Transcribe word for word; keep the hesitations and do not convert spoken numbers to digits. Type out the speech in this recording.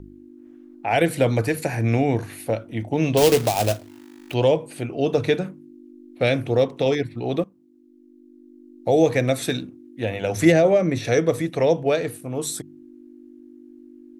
عارف لما تفتح النور فيكون ضارب على تراب في الأوضة كده، فاهم؟ تراب طاير في الأوضة. هو كان نفس ال... يعني لو في هوا مش هيبقى في تراب واقف في نص.